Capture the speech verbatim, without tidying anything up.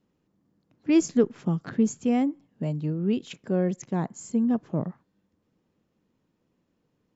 please look for Christian when you reach Girl Guides Singapore